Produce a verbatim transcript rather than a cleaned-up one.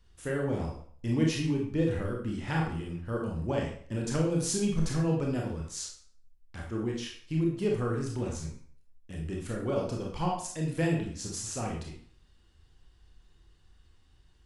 farewell, in which he would bid her be happy in her own way, in a tone of semi-paternal benevolence, after which he would give her his blessing, and bid farewell to the pomps and vanities of society.